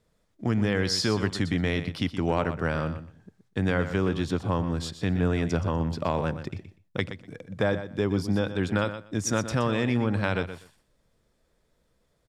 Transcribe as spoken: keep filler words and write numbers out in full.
When there is silver to be made to keep the water brown, and there are villages of homeless and millions of homes all empty. Like that, there was no, there's not, it's not telling anyone how to